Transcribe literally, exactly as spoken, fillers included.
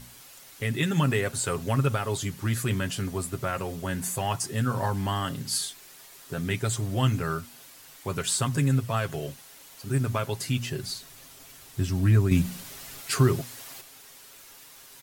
And in the Monday episode, one of the battles you briefly mentioned was the battle when thoughts enter our minds that make us wonder whether something in the Bible, something the Bible teaches, is really true.